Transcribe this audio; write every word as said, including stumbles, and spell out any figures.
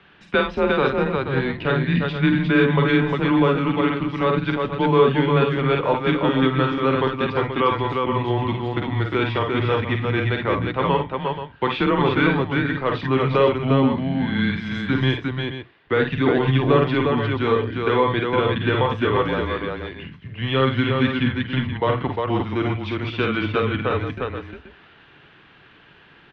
Sistemsel zaten e, kendi içlerinde magazinsel olayları bırakıp sadece futbola yönlendirmeler, altyapıya yönlendirmeler başlayan Trabzonspor'un on dokuz takım mesela Şampiyonlar Ligi finaline kaldı. Tamam, tamam. Başaramadı. Karşılarında bu e, sistemi belki de on yıllarca boyunca devam ettiren bir Lemasya var yani. yani. Dünya üzerindeki bütün marka futbolcuların çıkış yerlerinden bir tanesi.